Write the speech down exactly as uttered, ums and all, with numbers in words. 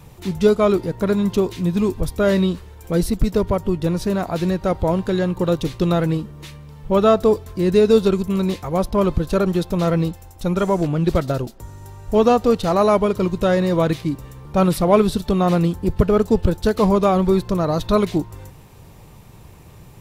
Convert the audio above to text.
ఉద్యోగాలు ఎక్కడి నుంచో నిధులు వస్తాయని వైసీపీతో పాటు జనసేన అధినేత పవన్ కళ్యాణ్ కూడా చెబుతున్నారని, హోదాతో ఏదేదో జరుగుతుందని అవాస్తవాలు ప్రచారం చేస్తున్నారని చంద్రబాబు మండిపడ్డారు. హోదాతో చాలా లాభాలు కలుగుతాయనే వారికి తాను సవాల్ విసురుతున్నానని, ఇప్పటివరకు ప్రత్యేక హోదా అనుభవిస్తున్న రాష్ట్రాలకు